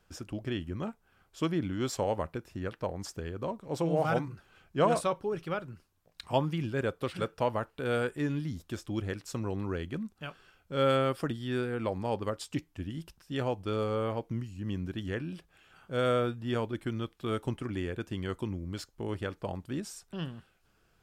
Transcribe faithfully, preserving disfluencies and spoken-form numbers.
disse to krigene, så ville U S A vært et helt annet sted i dag. Altså, og han, ja, U S A påvirker verden. Han ville rett og slett ha vært eh, en like stor helt som Ronald Reagan. Ja. Eh, fordi landet hadde vært styrterikt. De hadde hatt mye mindre gjeld. Eh, de hadde kunnet kontrollere ting økonomisk på helt annet vis. Mm.